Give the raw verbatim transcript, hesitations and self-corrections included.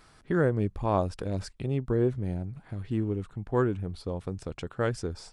Here I may pause to ask any brave man how he would have comported himself in such a crisis.